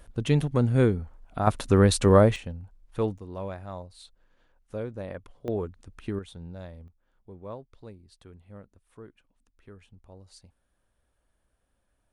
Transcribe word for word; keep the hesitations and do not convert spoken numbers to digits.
The gentlemen who, after the Restoration, filled the Lower House, though they abhorred the Puritan name, were well pleased to inherit the fruit of the Puritan policy.